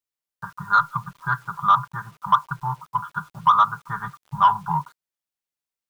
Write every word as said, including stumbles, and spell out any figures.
Es gehört zum Bezirk des Landgerichts Magdeburg und des Oberlandesgerichts Naumburg.